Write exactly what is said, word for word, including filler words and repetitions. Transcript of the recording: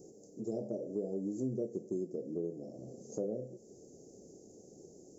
Yeah, but we are using that to pay that loan, uh, correct?